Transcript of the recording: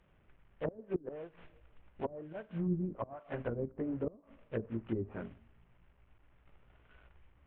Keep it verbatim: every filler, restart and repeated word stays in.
as well as while not using or interacting the application.